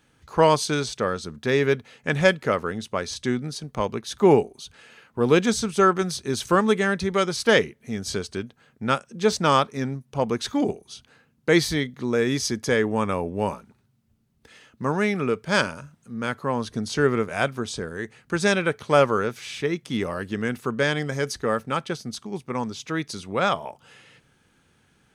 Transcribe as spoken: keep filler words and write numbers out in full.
crosses, Stars of David, and head coverings by students in public schools. Religious observance is firmly guaranteed by the state, he insisted, not, just not in public schools. Basic Laïcité one oh one. Marine Le Pen, Macron's conservative adversary, presented a clever, if shaky, argument for banning the headscarf not just in schools but on the streets as well.